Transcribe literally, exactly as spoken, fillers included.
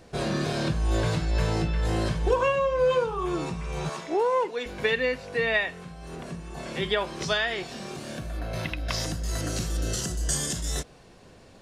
Woohoo! Woo! We finished it! In your face!